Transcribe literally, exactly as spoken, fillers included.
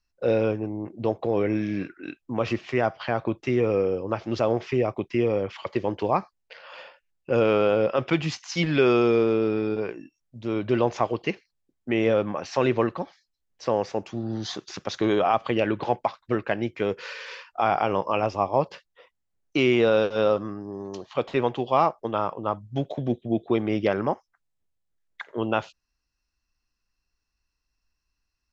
Euh, donc, on- l- moi, j'ai fait après à côté, euh, on a, nous avons fait à côté euh, Fuerteventura. Euh, un peu du style euh, de, de Lanzarote, mais euh, sans les volcans. Sans, sans tout, c'est parce que après il y a le grand parc volcanique euh, à, à, Lan- à Lanzarote. Et euh, Fuerteventura, on a, on a beaucoup, beaucoup, beaucoup aimé également. On a